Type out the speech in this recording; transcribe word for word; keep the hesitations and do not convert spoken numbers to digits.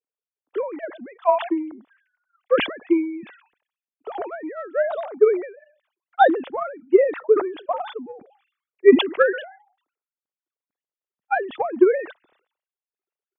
Don't get me coffee. Brush my teeth. Oh man, you're great. I'm doing it. I just want to get as quickly as possible. Is it fair? I just want to do it.